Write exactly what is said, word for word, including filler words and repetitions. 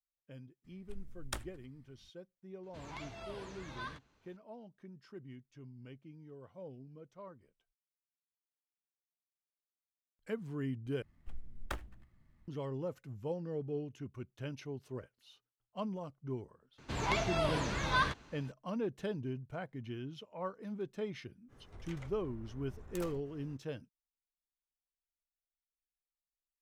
and even forgetting to set the alarm before leaving can all contribute to making your home a target. Every day, are left vulnerable to potential threats. Unlocked doors, open windows, and unattended packages are invitations to those with ill intent.